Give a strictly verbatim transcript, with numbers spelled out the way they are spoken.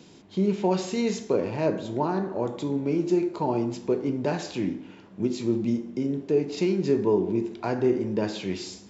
he foresees perhaps one or two major coins per industry which will be interchangeable with other industries